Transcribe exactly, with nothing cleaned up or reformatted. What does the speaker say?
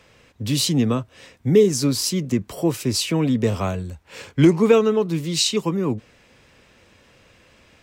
du cinéma, mais aussi des professions libérales. Le gouvernement de Vichy remet au